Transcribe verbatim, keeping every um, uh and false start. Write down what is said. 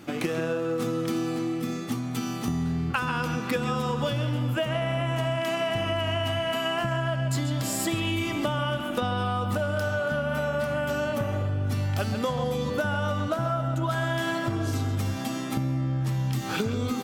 Go, I'm going there to see my father and all the loved ones who